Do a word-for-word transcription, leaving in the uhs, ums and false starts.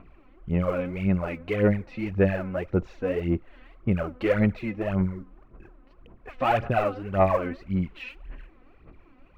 You know what I mean? Like, guarantee them, like, let's say, you know, guarantee them five thousand dollars each